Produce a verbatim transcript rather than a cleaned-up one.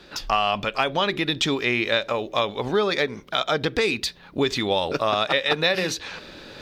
Uh, but I want to get into a, a, a, a really a, a debate with you all, uh, and that is